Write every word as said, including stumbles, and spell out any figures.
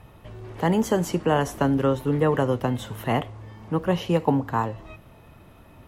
Tan insensible a les tendrors d'un llaurador tan sofert, no creixia com cal.